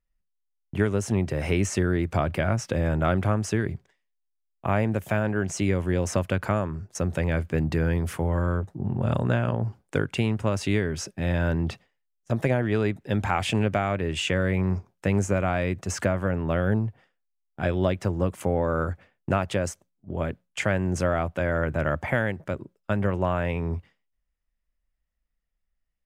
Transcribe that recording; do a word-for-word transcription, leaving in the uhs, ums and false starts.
You're listening to Hey Siri podcast, and I'm Tom Siri. I am the founder and C E O of Real Self dot com, something I've been doing for, well, now thirteen plus years. And something I really am passionate about is sharing things that I discover and learn. I like to look for not just what trends are out there that are apparent, but underlying